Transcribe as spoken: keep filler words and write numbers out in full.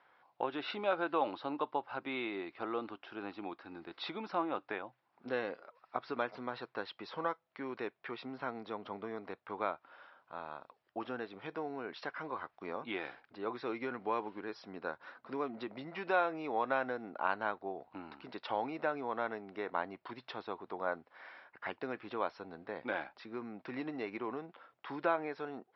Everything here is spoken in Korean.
어제 심야회동 선거법 합의 결론 도출해내지 못했는데 지금 상황이 어때요? 네, 앞서 말씀하셨다시피 손학규 대표, 심상정, 정동영 대표가 아, 오전에 지금 회동을 시작한 것 같고요. 예. 이제 여기서 의견을 모아보기로 했습니다. 그동안 이제 민주당이 원하는 안하고 음. 특히 이제 정의당이 원하는 게 많이 부딪혀서 그동안 갈등을 빚어왔었는데 네. 지금 들리는 얘기로는 두 당에서는